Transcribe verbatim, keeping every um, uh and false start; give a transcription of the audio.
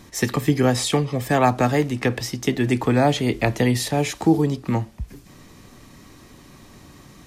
Cette configuration confère à l'appareil des capacités de décollage et atterrissage court uniquement.